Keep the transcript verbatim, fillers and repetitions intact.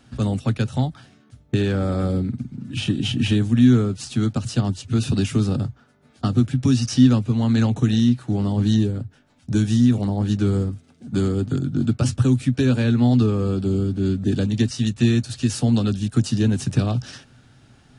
pendant trois quatre ans. Et euh, j'ai, j'ai voulu, euh, si tu veux, partir un petit peu sur des choses euh, un peu plus positives, un peu moins mélancoliques, où on a envie euh, de vivre, on a envie de de de, de, de pas se préoccuper réellement de, de de de la négativité, tout ce qui est sombre dans notre vie quotidienne, et cetera.